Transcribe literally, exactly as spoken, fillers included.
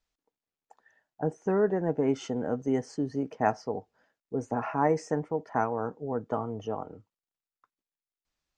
A third innovation of the Azuchi Castle was the high central tower or donjon.